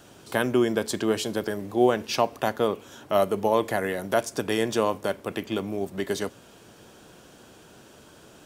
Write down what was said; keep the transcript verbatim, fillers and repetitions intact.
can do in that situation that then go and chop tackle uh, the ball carrier, and that's the danger of that particular move, because you're